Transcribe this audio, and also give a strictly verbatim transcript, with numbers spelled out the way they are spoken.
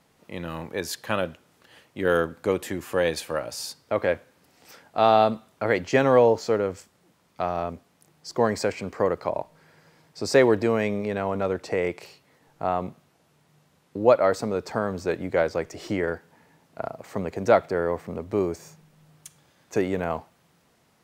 you know, is kind of your go-to phrase for us. Okay. Um, okay, general sort of um, scoring session protocol. So say we're doing, you know, another take. Um, what are some of the terms that you guys like to hear uh, from the conductor or from the booth to, you know,